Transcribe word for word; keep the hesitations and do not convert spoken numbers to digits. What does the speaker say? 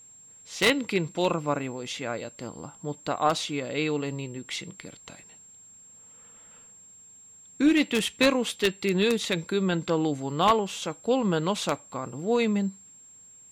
Senkin porvari voisi ajatella, mutta asia ei ole niin yksinkertainen. Yritys perustettiin yhdeksänkymmentäluvun alussa kolmen osakkaan voimin.